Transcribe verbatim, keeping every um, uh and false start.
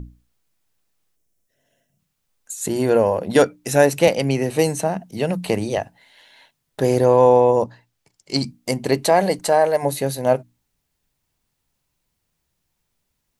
Sí, bro. Yo, ¿sabes qué? En mi defensa, yo no quería, pero y entre echarle, echarle, emocionar.